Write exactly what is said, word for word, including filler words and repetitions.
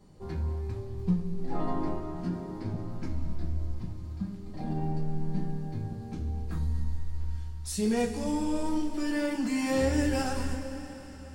Si me comprendiera